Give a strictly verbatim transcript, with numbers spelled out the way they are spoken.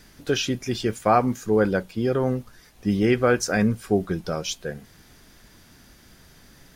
Unterschiedliche farbenfrohe Lackierung, die jeweils einen Vogel darstellen.